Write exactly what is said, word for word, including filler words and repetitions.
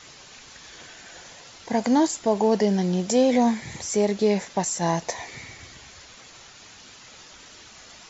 Прогноз погоды на неделю. Сергиев Посад.